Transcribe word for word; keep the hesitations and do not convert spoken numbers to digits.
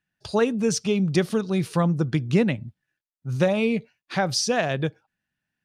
played this game differently from the beginning. They have said,